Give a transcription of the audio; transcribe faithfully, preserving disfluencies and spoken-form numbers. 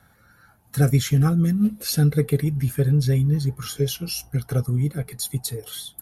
Tradicionalment s'han requerit diferents eines i processos per traduir aquests fitxers.